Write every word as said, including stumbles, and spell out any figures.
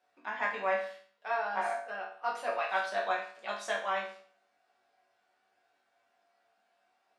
A happy wife. Uh, uh, uh upset wife. Upset wife. Yep. Upset wife.